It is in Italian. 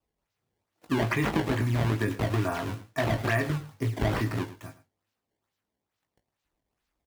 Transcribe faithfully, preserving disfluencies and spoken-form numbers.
La cresta terminale del tabularo era breve e quasi dritta.